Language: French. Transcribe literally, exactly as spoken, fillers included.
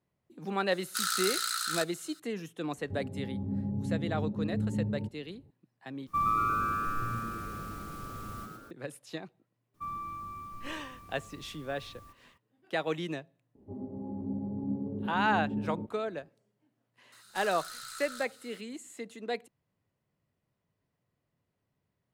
Vous m'en avez cité, vous m'avez cité justement cette bactérie. Vous savez la reconnaître, cette bactérie, ami Sébastien? Ah, je suis vache. Caroline? Ah, j'en colle. Alors, cette bactérie, c'est une bactérie